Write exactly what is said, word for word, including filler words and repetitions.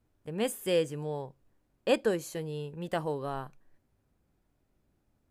でメッセージも絵と一緒に見た方が